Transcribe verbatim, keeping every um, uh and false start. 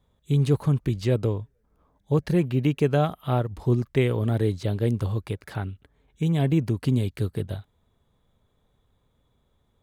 ᱤᱧ ᱡᱚᱠᱷᱚᱱ ᱯᱤᱡᱡᱟ ᱫᱚ ᱚᱛᱨᱮᱧ ᱜᱤᱰᱤ ᱠᱮᱫᱟ ᱟᱨ ᱵᱷᱩᱞᱛᱮ ᱚᱱᱟᱨᱮ ᱡᱟᱸᱜᱟᱧ ᱫᱚᱦᱚ ᱠᱮᱫ ᱠᱷᱟᱱ ᱤᱧ ᱟᱹᱰᱤ ᱫᱩᱠᱤᱧ ᱟᱹᱭᱠᱟᱹᱣ ᱠᱮᱫᱟ ᱾